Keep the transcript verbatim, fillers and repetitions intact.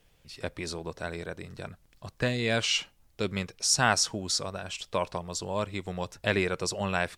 epizódot eléred ingyen. A teljes, több mint százhúsz adást tartalmazó archívumot eléred az OnLive